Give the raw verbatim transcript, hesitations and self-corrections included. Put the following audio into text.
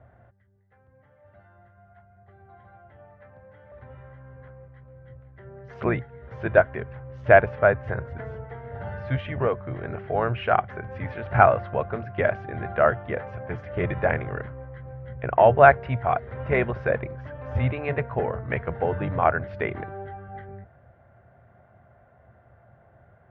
Sleek, seductive, satisfied senses. Sushi Roku in the Forum Shops at Caesar's Palace welcomes guests in the dark yet sophisticated dining room. An all-black teapot, table settings, seating and decor make a boldly modern statement.